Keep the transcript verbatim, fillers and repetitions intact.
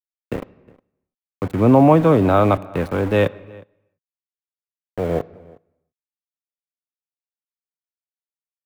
自分の思い通りにならなくて、それでこう